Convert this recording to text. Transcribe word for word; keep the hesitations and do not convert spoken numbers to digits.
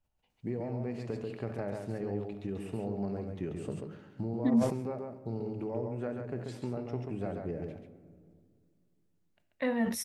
Bir on beş dakika tersine yol gidiyorsun, ormana gidiyorsun. Muğla aslında hmm, doğal güzellik açısından çok güzel bir yer. Evet.